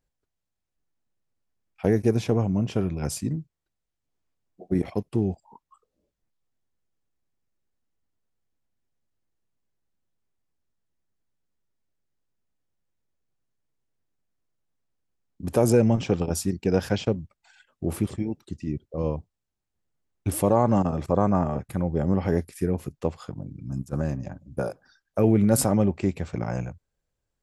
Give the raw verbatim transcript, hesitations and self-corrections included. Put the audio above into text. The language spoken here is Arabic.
حاجة كده شبه منشر الغسيل، وبيحطوا. بتاع زي منشر الغسيل كده خشب، وفيه خيوط كتير، اه. الفراعنة الفراعنة كانوا بيعملوا حاجات كتيرة في الطبخ من من زمان يعني. ده أول ناس عملوا كيكة في العالم.